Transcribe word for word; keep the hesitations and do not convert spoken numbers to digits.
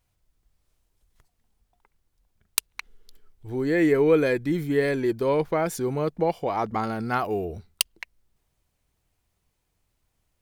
Ʋu yeyewo le D V L dɔwɔƒea siwo mekpɔ xɔ agbalẽ na o.